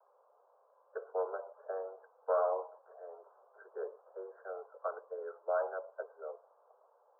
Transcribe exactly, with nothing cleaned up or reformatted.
The format change browse changed to the stations on a lineup as well.